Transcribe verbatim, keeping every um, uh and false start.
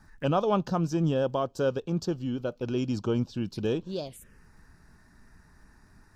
Another one comes in here about uh, the interview that the lady's going through today. Yes.